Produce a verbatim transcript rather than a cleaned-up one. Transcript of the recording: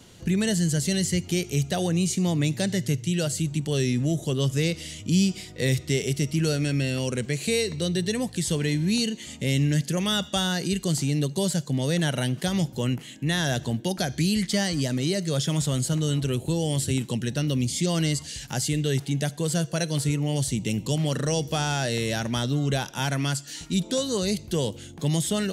Primeras sensaciones es que está buenísimo, me encanta este estilo así tipo de dibujo dos D y este, este estilo de MMORPG donde tenemos que sobrevivir en nuestro mapa, ir consiguiendo cosas. Como ven, arrancamos con nada, con poca pilcha, y a medida que vayamos avanzando dentro del juego vamos a ir completando misiones, haciendo distintas cosas para conseguir nuevos ítems como ropa, eh, armadura, armas, y todo esto, como son